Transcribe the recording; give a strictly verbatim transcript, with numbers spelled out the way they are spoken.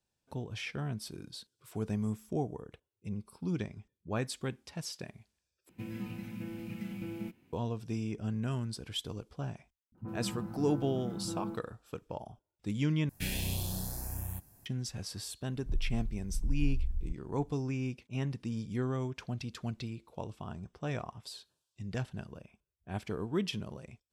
assurances before they move forward, including widespread testing, all of the unknowns that are still at play. As for global soccer football, the Union has suspended the Champions League, the Europa League, and the Euro twenty twenty qualifying playoffs indefinitely, after originally